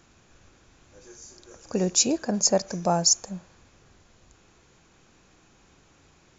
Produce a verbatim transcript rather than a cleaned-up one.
включи концерт басты